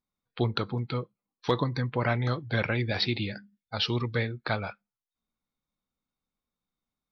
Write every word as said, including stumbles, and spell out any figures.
Punto, punto, fue contemporáneo del rey de Asiria, Asur-bel-kala.